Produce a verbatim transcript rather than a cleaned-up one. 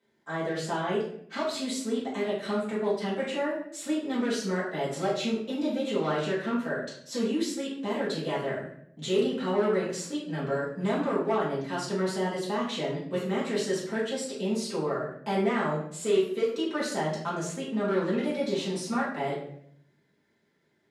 Either side helps you sleep at a comfortable temperature. Sleep Number smart beds let you individualize your comfort, so you sleep better together. J D Power ranks Sleep Number number one in customer satisfaction with mattresses purchased in-store. And now, save fifty percent on the Sleep Number limited edition smart bed